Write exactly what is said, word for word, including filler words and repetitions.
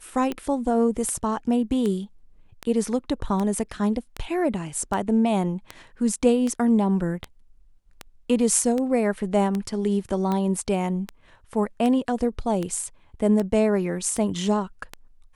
Frightful though this spot may be, it is looked upon as a kind of paradise by the men whose days are numbered. It is so rare for them to leave the lion's den for any other place than the barriers Saint Jacques